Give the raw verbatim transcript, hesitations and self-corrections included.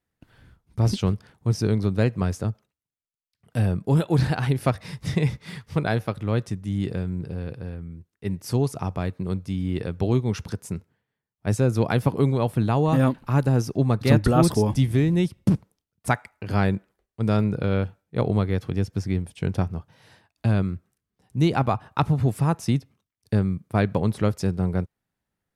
Passt schon. Holst du irgend so einen Weltmeister. Ähm, oder, oder einfach und einfach Leute, die ähm, äh, in Zoos arbeiten und die äh, Beruhigung spritzen. Weißt du, so einfach irgendwo auf der Lauer, ja. ah, da ist Oma Gertrud, so die will nicht, pff, zack, rein. Und dann, äh, ja, Oma Gertrud, jetzt bist du geimpft, schönen Tag noch. Ähm, nee, aber apropos Fazit, ähm, weil bei uns läuft es ja dann ganz